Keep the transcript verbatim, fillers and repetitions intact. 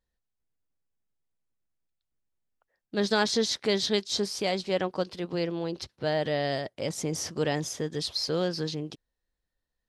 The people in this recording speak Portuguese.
Mas não achas que as redes sociais vieram contribuir muito para essa insegurança das pessoas hoje em dia?